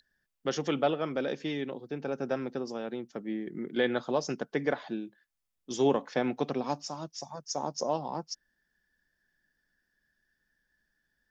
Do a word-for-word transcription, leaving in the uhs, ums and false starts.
بشوف البلغم بلاقي فيه نقطتين ثلاثه دم كده صغيرين، فبي... لان خلاص انت بتجرح ال- زورك، فاهم، من كتر العطس، عطس عطس عطس اه عطس.